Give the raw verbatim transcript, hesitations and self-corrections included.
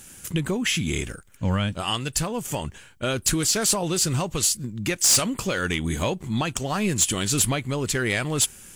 negotiator. All right. Uh, on the telephone. Uh, to assess all this and help us get some clarity, we hope, Mike Lyons joins us, Mike, military analyst.